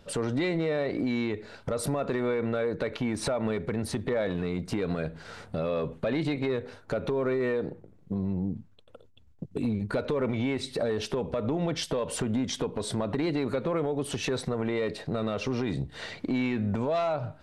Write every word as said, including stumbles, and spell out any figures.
обсуждения и рассматриваем на такие самые принципиальные темы э, политики, которые... и которым есть что подумать, что обсудить, что посмотреть, и которые могут существенно влиять на нашу жизнь. И два